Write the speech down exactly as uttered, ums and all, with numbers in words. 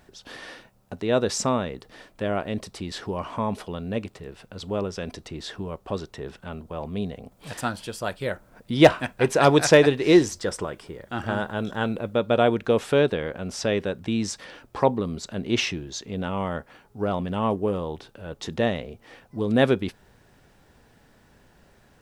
At the other side, there are entities who are harmful and negative, as well as entities who are positive and well-meaning. That sounds just like here. Yeah, it's. I would say that it is just like here, uh-huh. uh, and and uh, but but I would go further and say that these problems and issues in our realm, in our world uh, today, will never be